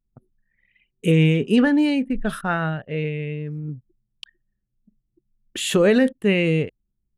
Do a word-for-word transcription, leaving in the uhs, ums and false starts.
אם אני הייתי ככה שואלת